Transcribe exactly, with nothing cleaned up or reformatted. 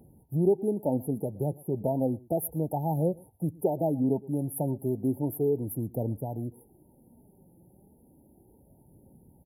European council के अध्यक्ष Donald tusk ने कहा है कि चौदह यूरोपियन संघ के देशों से रूसी कर्मचारी